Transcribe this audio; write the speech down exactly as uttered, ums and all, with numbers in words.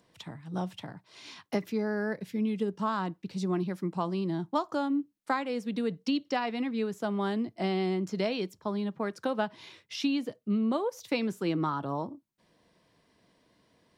her. I loved her. If you're if you're new to the pod because you want to hear from Paulina, welcome. Fridays, we do a deep dive interview with someone, and today it's Paulina Porizkova. She's most famously a model.